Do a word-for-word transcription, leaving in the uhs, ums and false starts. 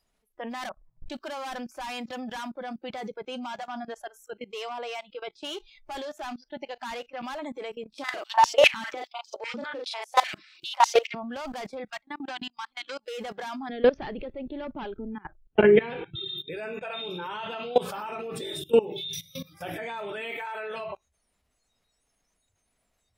శుక్రవారం సాయంత్రం రాంపురం పీఠాధిపతి మాధవానంద సరస్వతి దేవాలయానికి వచ్చి పలు సాంస్కృతిక కార్యక్రమాలను తిలకించారు. అలాగే ఆధ్యాత్మిక బోధనలు చేశారు. ఈ కార్యక్రమంలో గజ్వేల్ పట్టణంలోని మహిళలు, పేద బ్రాహ్మణులు అధిక సంఖ్యలో పాల్గొన్నారు. నిరంతరం నాదము సారము చేస్తూ చక్కగా ఉదయకాలంలో